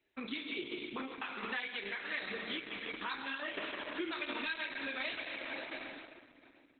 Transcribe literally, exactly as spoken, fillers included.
มึงคิดดิมึงตัดสินใจเก่งนักเนี่ยมึงคิดทำเลยขึ้นมาเป็นหัวหน้าได้เลยไหม